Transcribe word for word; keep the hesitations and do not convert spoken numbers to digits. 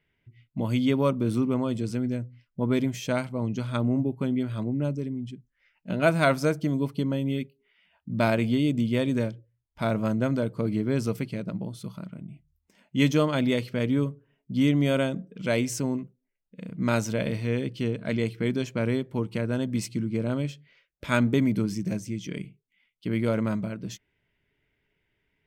ماهی یه بار به زور به ما اجازه میدن ما بریم شهر و اونجا حموم بکنیم، بگیم حموم نداریم اینجا. انقدر حرف زد که میگفت که من یک برگه دیگری در پروندم در کاگبه اضافه کردم با اون سخنرانی. یه جام علی اکبری رو گیر میارن، رئیس اون مزرعه که علی اکبری داشت برای پر کردن بیست کیلوگرمش پنبه میدوزید از یه جایی که بگه آره من برداشت.